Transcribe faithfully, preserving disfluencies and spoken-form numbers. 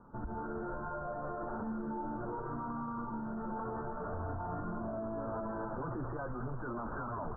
Noticiário Internacional.